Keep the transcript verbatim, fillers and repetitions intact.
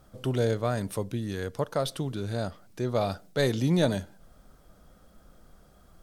Du lagde vejen forbi podcaststudiet her. Det var Bag Linjerne.